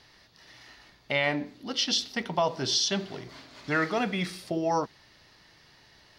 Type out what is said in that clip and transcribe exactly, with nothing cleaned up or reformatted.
And let's just think about this simply. There are going to be four